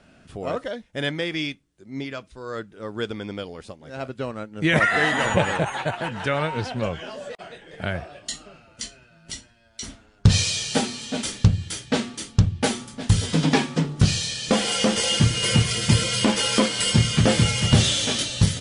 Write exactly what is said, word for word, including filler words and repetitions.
for it. Okay. And then maybe meet up for a, a rhythm in the middle or something like yeah, that. Have a donut and a yeah. smoke. There you go. Donut and smoke. All right.